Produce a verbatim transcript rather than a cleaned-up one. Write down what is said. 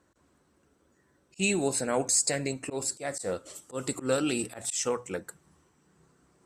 He was an outstanding close catcher, particularly at short leg.